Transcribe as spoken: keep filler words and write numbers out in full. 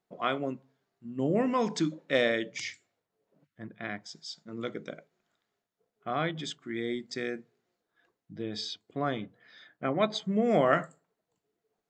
I want normal to edge and axis. And look at that. I just created this plane. Now what's more,